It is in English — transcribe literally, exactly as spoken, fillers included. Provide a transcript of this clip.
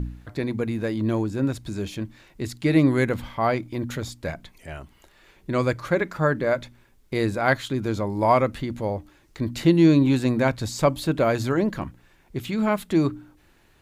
Anybody that you know is in this position, is getting rid of high interest debt. Yeah. You know, the credit card debt is actually, there's a lot of people continuing using that to subsidize their income. If you have to